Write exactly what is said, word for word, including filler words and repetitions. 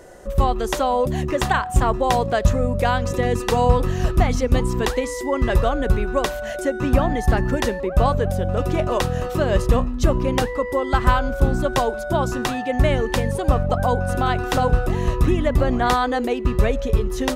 for the soul, cause that's how all the true gangsters roll. Measurements for this one are gonna be rough. To be honest, I couldn't be bothered to look it up. First up, chuck in a couple of handfuls of oats, pour some vegan milk in, some of the oats might float. Peel a banana, maybe break it in two,